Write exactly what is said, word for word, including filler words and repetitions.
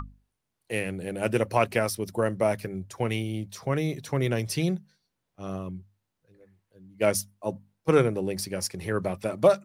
and and I did a podcast with Graham back in twenty twenty, twenty nineteen. Um, and, and you guys, I'll put it in the links. You guys can hear about that. But